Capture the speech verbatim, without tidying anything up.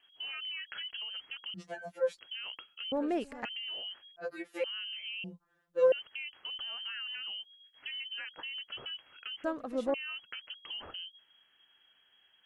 We'll make some of the